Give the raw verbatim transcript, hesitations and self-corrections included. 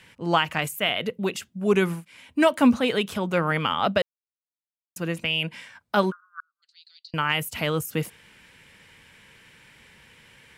like I said, which would have not completely killed the rumour, but would have been a Rodrigo denies Taylor Swift